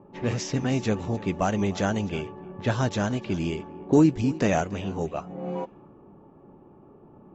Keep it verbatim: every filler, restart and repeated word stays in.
रहस्यमय जगहों के बारे में जानेंगे जहां जाने के लिए कोई भी तैयार नहीं होगा।